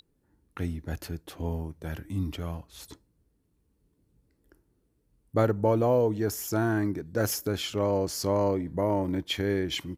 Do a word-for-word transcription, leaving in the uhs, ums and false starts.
غیبت تو در اینجاست. بر بالای سنگ دستش را سایبان چشم